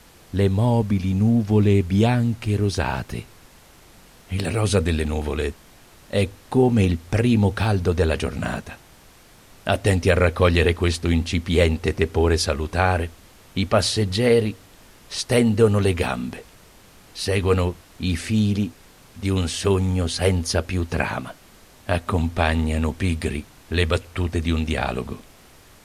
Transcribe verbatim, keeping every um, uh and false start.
le mobili nuvole bianche e rosate. Il rosa delle nuvole è come il primo caldo della giornata. Attenti a raccogliere questo incipiente tepore salutare, i passeggeri stendono le gambe, seguono i fili di un sogno senza più trama, accompagnano pigri le battute di un dialogo.